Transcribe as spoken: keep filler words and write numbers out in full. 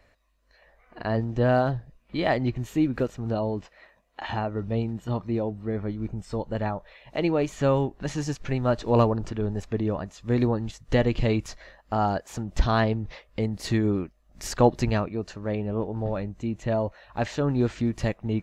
And uh, yeah, and you can see we've got some of the old uh, remains of the old river. We can sort that out. Anyway, so this is just pretty much all I wanted to do in this video. I just really want you to dedicate uh, some time into sculpting out your terrain a little more in detail. I've shown you a few techniques